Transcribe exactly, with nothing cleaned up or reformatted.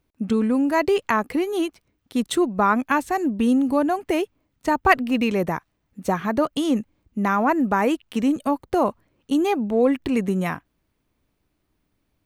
ᱰᱩᱞᱩᱝ ᱜᱟᱹᱰᱤ ᱟᱹᱠᱷᱨᱤᱧᱤᱡ ᱠᱤᱪᱷᱩ ᱵᱟᱝ ᱟᱥᱟᱱ ᱵᱤᱱ ᱜᱚᱱᱚᱝ ᱛᱮᱭ ᱪᱟᱯᱟᱫ ᱜᱤᱰᱤ ᱞᱮᱫᱟ ᱡᱟᱦᱟᱸ ᱫᱚ ᱤᱧ ᱱᱟᱣᱟᱱ ᱵᱟᱭᱤᱠ ᱠᱤᱨᱤᱧ ᱚᱠᱛᱚ ᱤᱧᱮ ᱵᱳᱞᱴ ᱞᱤᱫᱤᱧᱟ ᱾